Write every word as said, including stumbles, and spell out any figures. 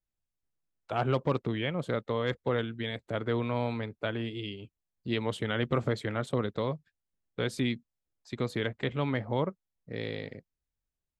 hazlo por tu bien, o sea, todo es por el bienestar de uno mental y, y, y emocional y profesional sobre todo. Entonces, si, si consideras que es lo mejor, eh,